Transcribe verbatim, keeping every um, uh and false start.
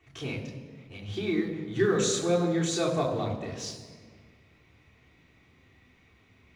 Can't. And here, you're swelling yourself up like this.